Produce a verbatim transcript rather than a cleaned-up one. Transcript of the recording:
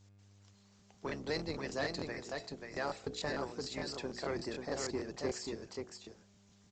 When blending is activated, the output channel is used to encode the opacity of the texture.